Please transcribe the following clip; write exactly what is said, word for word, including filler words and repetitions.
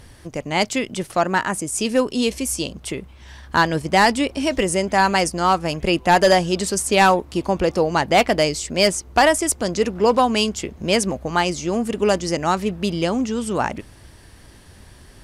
internet de forma acessível e eficiente. A novidade representa a mais nova empreitada da rede social, que completou uma década este mês para se expandir globalmente, mesmo com mais de um vírgula dezenove bilhão de usuários.